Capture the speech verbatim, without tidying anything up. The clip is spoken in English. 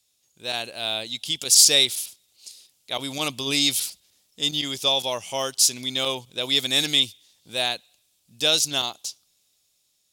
that uh, you keep us safe. God, we want to believe in you with all of our hearts, and we know that we have an enemy that does not